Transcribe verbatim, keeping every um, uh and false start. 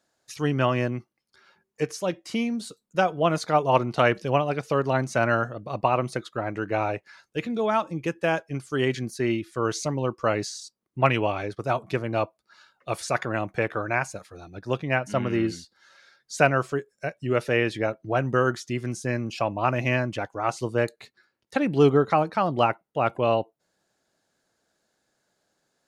three million. It's like teams that want a Scott Laughton type. They want like a third line center, a, a bottom six grinder guy. They can go out and get that in free agency for a similar price money wise without giving up a second round pick or an asset for them. Like looking at some mm. of these center free U F As, you got Wenberg, Stevenson, Sean Monahan, Jack Roslovic, Teddy Bluger, Colin, Colin Black, Blackwell.